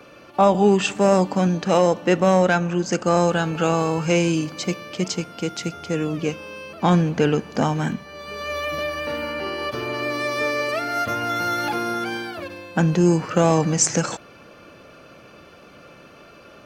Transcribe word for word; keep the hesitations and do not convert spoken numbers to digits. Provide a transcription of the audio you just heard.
آغوش وا کن تا ببارم روزگارم را، هی چکه چکه چکه روی آن دل و دامن. اندوه را مثل